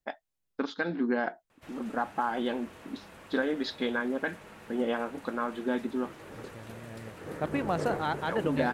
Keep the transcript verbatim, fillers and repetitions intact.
Terus kan juga beberapa yang istilahnya di skenanya kan banyak yang aku kenal juga gitu loh. Tapi masa a- ada dong ya